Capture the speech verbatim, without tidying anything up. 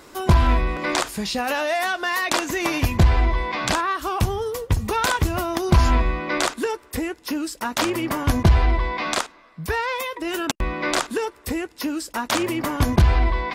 Fresh out of Air magazine, buy her own bottles. Look, pimp juice, I keep it one. Bad than a look, pimp juice, I keep it one.